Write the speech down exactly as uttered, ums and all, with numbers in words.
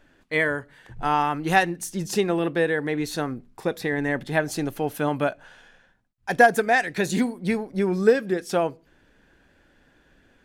Air. Um, you hadn't you'd seen a little bit or maybe some clips here and there, but you haven't seen the full film. But that doesn't matter because you you you lived it. So